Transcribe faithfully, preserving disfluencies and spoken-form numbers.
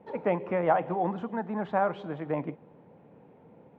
Ik denk, uh, ja, ik doe onderzoek naar dinosaurussen, dus ik denk, ik